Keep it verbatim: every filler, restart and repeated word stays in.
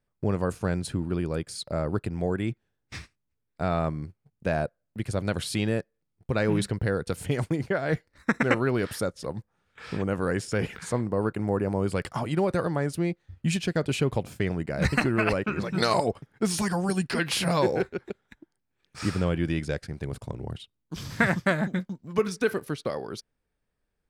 one of our friends who really likes uh, Rick and Morty. Um, that because I've never seen it, but I always compare it to Family Guy. And it really upsets them. Whenever I say something about Rick and Morty, I'm always like, oh, you know what that reminds me? You should check out the show called Family Guy. I think you'd really like it. He's like, no, this is like a really good show. Even though I do the exact same thing with Clone Wars. But it's different for Star Wars.